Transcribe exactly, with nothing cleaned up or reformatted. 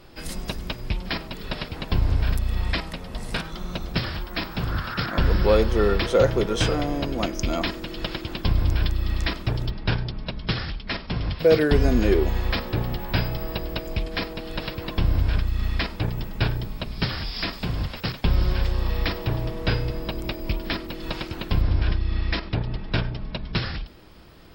The blades are exactly the same length now. Better than new.